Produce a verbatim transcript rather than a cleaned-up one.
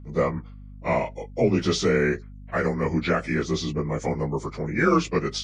them, uh, only to say, I don't know who Jackie is. This has been my phone number for twenty years, but it's